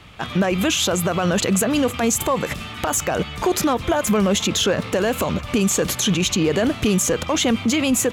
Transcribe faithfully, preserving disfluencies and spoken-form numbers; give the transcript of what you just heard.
Najwyższa zdawalność egzaminów państwowych. Pascal, Kutno, Plac Wolności trzy. Telefon pięćset trzydzieści jeden pięćset osiem dziewięćset